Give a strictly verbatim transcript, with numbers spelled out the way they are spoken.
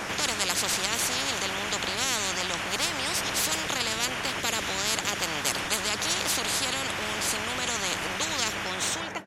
Actores de la sociedad civil, del mundo privado, de los gremios, son relevantes para poder atender. Desde aquí surgieron un sinnúmero de dudas, consultas.